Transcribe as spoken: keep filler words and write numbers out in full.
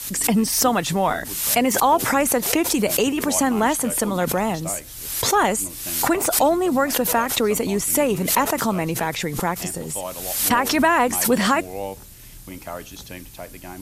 and so much more. And is all priced at fifty to eighty percent less than similar brands. Plus, Quince only works with factories that use safe and ethical manufacturing practices. Pack your bags with high... We encourage this team to take the game